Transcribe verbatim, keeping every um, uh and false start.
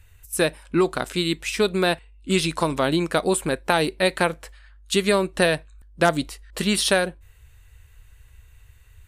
Luca Filip, siódme Jiří Konvalinka, ósme Ty Eckart, dziewiąte David Trischer,